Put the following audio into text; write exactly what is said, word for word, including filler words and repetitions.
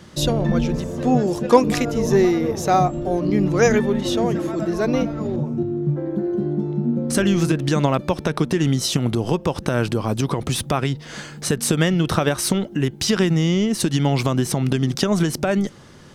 Moi je dis pour concrétiser ça en une vraie révolution, il faut des années. Salut, vous êtes bien dans La Porte à Côté, l'émission de reportage de Radio Campus Paris. Cette semaine, nous traversons les Pyrénées. Ce dimanche vingt décembre deux mille quinze, l'Espagne